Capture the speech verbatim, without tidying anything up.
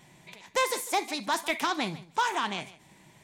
There's a sentry buster coming. Fart on it.